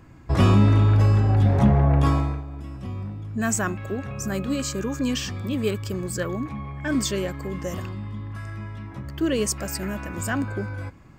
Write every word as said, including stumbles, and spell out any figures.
Na zamku znajduje się również niewielkie Muzeum Andrzeja Kołdera, który jest pasjonatem zamku